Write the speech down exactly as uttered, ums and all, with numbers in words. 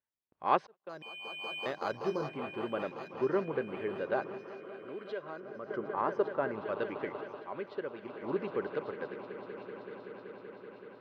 ஆசப் கானின் அர்ஜுமந்தின் திருமணம் குர்ரமுடன் நிகழ்ந்ததால் நூர்ஜஹான் மற்றும் ஆசப் கானின் பதவிகள் அமைச்சரவையில் உறுதிப்படுத்தப்பட்டது.